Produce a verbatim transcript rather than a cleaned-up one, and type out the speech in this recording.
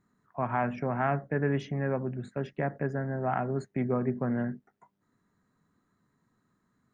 خواهر شوهر بره بشینه و با دوستاش گپ بزنه و عروس بیگاری کنه.